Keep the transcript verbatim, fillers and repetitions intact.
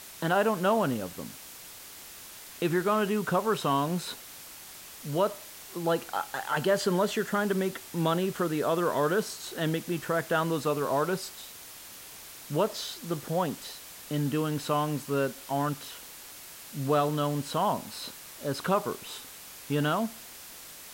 and I don't know any of them. If you're going to do cover songs, what, like, I, I guess unless you're trying to make money for the other artists and make me track down those other artists, what's the point in doing songs that aren't well-known songs as covers, you know?